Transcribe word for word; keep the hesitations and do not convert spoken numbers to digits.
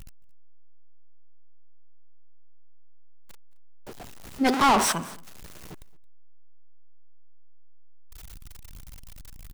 นึกออกค่ะ